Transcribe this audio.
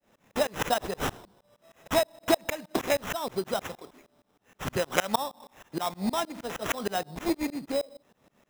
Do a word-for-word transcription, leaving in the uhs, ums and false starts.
Quelle sagesse, quelle, quelle, quelle présence de Dieu à ses côtés. C'était vraiment la manifestation de la divinité